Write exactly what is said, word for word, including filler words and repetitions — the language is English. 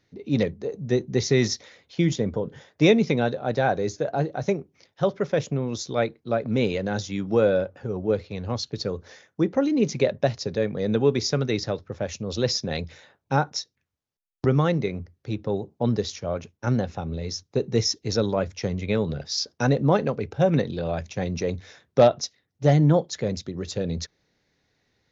you know, th th this is hugely important. The only thing I'd, I'd add is that I, I think health professionals like like me, and as you were, who are working in hospital, we probably need to get better, don't we? And there will be some of these health professionals listening at reminding people on discharge and their families that this is a life-changing illness. And it might not be permanently life-changing, but they're not going to be returning to